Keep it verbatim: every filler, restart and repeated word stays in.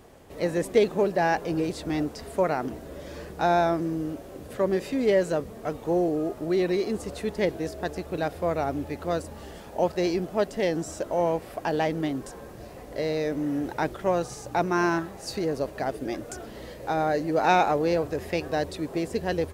As a stakeholder engagement forum, um, from a few years ago, we reinstituted this particular forum because of the importance of alignment um, across our spheres of government. Uh, you are aware of the fact that we basically have